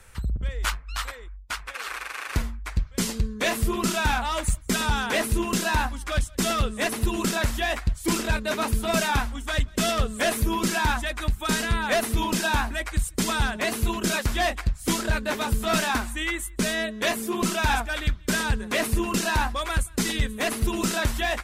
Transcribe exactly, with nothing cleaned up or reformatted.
É surra, All Star. É surra, os gostosos. É surra, che, surra da vassoura. Os vaidosos. É surra, che Guevara. É surra, Black Squad. É surra, che, surra da vassoura. System. É surra, calibrada. É surra, Bomba Steve. É surra, che.